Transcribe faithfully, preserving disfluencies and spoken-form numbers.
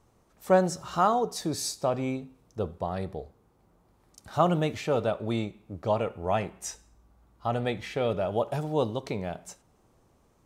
Friends, how to study the Bible? How to make sure that we got it right? How to make sure that whatever we're looking at,